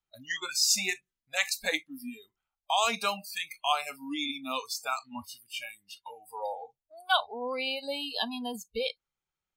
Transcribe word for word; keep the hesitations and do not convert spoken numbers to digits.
and you're going to see it next pay-per-view. I don't think I have really noticed that much of a change overall. Not really. I mean, there's bit